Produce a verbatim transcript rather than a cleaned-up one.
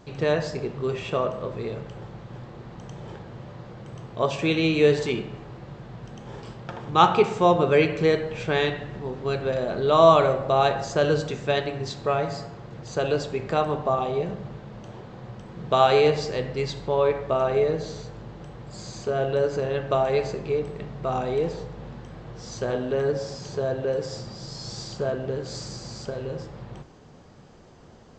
test, it goes short over here. Australia U S D. Market formed a very clear trend movement where a lot of buy sellers defending this price. Sellers become a buyer. Buyers at this point, buyers, sellers, and buyers again, and buyers, sellers, sellers, sellers, sellers.